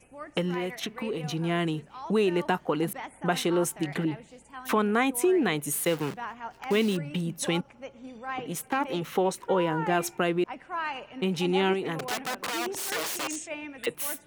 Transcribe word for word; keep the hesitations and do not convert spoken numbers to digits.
electrical engineering wey later collect bachelor's degree. For nineteen ninety-seven, when he be twenty, he start in First Oil and Gas Private Engineering and